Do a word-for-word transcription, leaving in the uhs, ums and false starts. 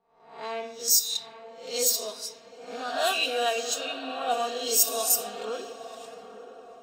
And this list works. Now here I will show you more about the list works control.